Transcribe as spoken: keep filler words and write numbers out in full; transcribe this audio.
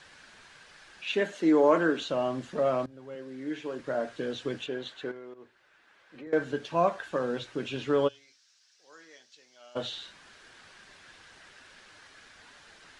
shift the order some from the way we usually practice, which is to give the talk first, which is really orienting us